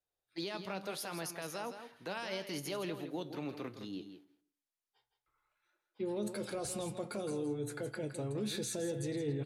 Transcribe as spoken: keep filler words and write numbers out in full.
Я про то же самое сказал. Да, это сделали в угоду драматургии. И вот как раз нам показывают, как это, Высший совет деревьев